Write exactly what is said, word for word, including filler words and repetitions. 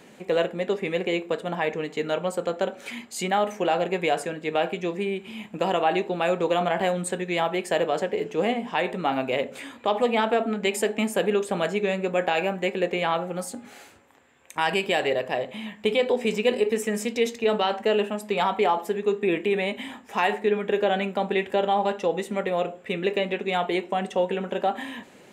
Clerk में तो female के एक पचपन हाइट होनी चाहिए, नॉर्मल सतहत्तर, सीना और फुला करके बयासी होनी चाहिए। बाकी जो भी घरवाली कुमायूं डोगरा मराठा है उन सभी को यहाँ पे एक साढ़े बासठ जो है हाइट मांगा गया है। तो आप लोग यहाँ पे अपना देख सकते हैं, सभी लोग समझ ही गए होंगे, बट आगे हम देख लेते हैं यहाँ पे फ्रेंड्स आगे क्या दे रखा है। ठीक है, तो फिजिकल एफिशिएंसी टेस्ट की हम बात कर ले फ्रेंड्स, तो यहाँ पे आप सभी को पीटी में फाइव किलोमीटर का रनिंग कंप्लीट करना होगा चौबीस मिनट में, और फीमेल कैंडिडेट को यहाँ पे एक पॉइंट छः किलोमीटर का